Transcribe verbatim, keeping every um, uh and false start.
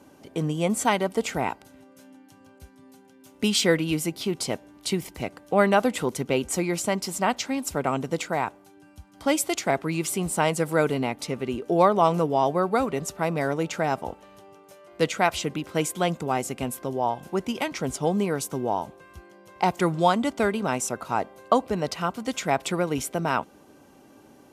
in the inside of the trap. Be sure to use a Q-tip, toothpick, or another tool to bait so your scent is not transferred onto the trap. Place the trap where you've seen signs of rodent activity or along the wall where rodents primarily travel. The trap should be placed lengthwise against the wall, with the entrance hole nearest the wall. After one to thirty mice are caught, open the top of the trap to release them out.